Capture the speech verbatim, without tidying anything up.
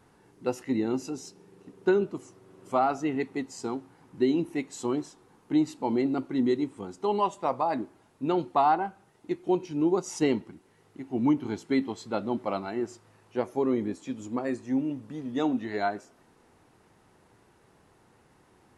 das crianças que tanto fazem repetição de infecções, principalmente na primeira infância. Então, o nosso trabalho não para e continua sempre. E com muito respeito ao cidadão paranaense, já foram investidos mais de um bilhão de reais